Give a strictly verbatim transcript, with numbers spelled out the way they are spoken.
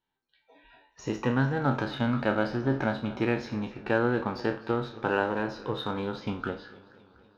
Sistemas de notación capaces de transmitir el significado de conceptos, palabras o sonidos simples.